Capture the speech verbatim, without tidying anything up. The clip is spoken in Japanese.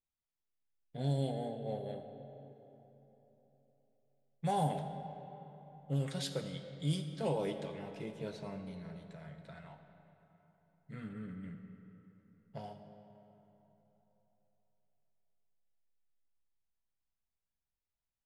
おーおーおーおー。まあ、うん、確かに、いたはいたな、ケーキ屋さんになりたいみたいな。うんうんうん。あ、